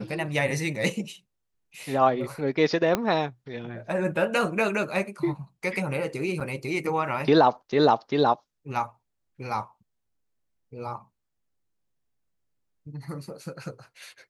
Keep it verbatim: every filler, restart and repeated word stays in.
cái năm giây để suy nghĩ. Rồi người kia sẽ đếm ha. Rồi. Ê, bình tĩnh, đừng đừng đừng. Ê, cái cái cái hồi nãy là chữ gì? Hồi nãy chữ gì tôi quên rồi. Chữ lộc, chữ lộc, chữ lộc. Lộc, lộc, lộc.